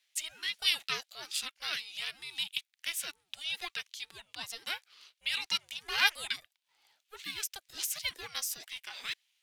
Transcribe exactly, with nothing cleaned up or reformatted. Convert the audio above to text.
चेन्नईको एउटा कन्सर्टमा यान्नीले एकैसाथ दुईवटा किबोर्ड बजाउँदा मेरो त दिमाग उड्यो। उनले यस्तो कसरी गर्न सकेका हुन्?